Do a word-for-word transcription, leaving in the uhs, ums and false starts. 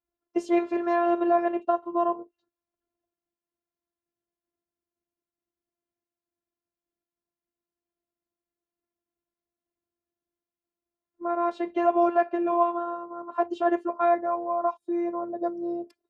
تسعين في المية من الأغاني بتاعته ضربت. ما أنا عشان كده بقول لك اللي هو ما, ما, ما حدش عارف له حاجة، هو راح فين ولا جا منين.